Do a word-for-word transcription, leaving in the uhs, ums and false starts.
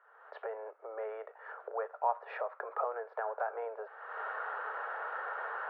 It's been made with off-the-shelf components. Now what that means is